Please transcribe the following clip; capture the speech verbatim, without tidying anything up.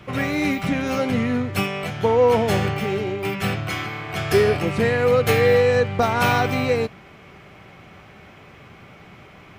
Read to the newborn King. It was heralded by the angels.